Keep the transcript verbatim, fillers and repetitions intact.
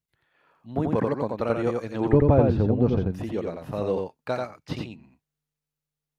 Muy por lo contrario, en Europa el segundo sencillo lanzado, Ka-Ching!